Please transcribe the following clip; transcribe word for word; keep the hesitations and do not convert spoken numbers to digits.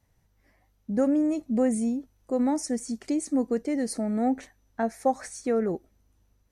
Dominique Bozzi commence le cyclisme aux côtés de son oncle à Forciolo.